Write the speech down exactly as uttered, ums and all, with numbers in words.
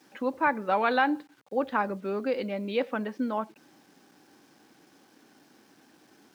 Naturpark Sauerland-Rothaargebirge in der Nähe von dessen Nordgrenze.